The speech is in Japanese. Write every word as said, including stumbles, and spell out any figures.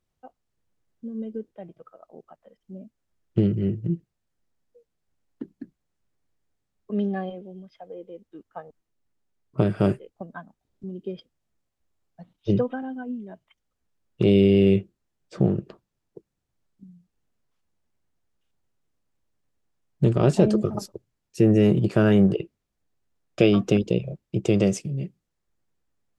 の巡ったりとかが多かったですね。うんうんうん、みんな英語も喋れる感じで、はいはい、このあのコミュニケーション、人柄がいいなって。うん、えー、そうなんだ。うん、なんかアジアとか全然行かないんで、一回行ってみたいよ。行ってみたいですけどね。